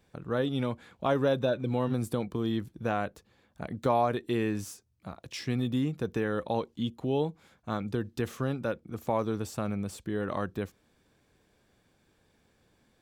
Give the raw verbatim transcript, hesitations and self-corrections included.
right? You know, I read that the Mormons don't believe that uh, God is uh, a Trinity, that they're all equal. Um, they're different, that the Father, the Son, and the Spirit are different.